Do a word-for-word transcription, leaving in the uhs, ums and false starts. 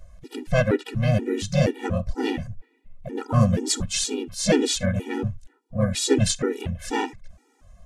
The Confederate commanders did have a plan, and the omens which seemed sinister to him were sinister in fact.